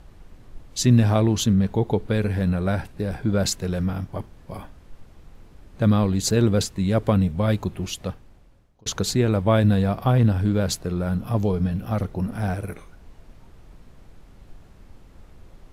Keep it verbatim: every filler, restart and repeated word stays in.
Sinne halusimme koko perheenä lähteä hyvästelemään pappaa. Tämä oli selvästi Japanin vaikutusta, koska siellä vainaja aina hyvästellään avoimen arkun äärellä.